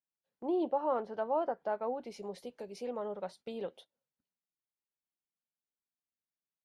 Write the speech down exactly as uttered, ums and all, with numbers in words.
Nii paha on seda vaadata, aga uudishimust ikkagi silmanurgast piilud.